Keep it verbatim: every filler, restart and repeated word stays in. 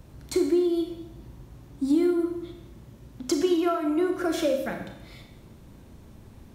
to be you, to be your new crochet friend.